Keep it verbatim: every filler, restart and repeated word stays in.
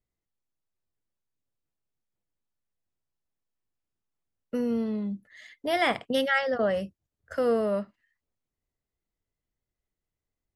อืมนี่แหละง่ายๆเลยคือ